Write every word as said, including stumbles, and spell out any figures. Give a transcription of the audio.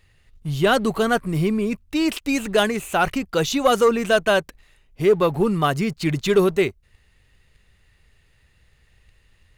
या दुकानात नेहमी तीच तीच गाणी सारखी कशी वाजवली जातात हे बघून माझी चिडचिड होते.